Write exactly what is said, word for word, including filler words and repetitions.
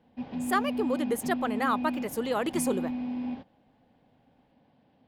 சமைக்கும் போது டிஸ்டர்ப் பண்ணினா அப்பா கிட்ட சொல்லி அடிக்க சொல்லுவேன்.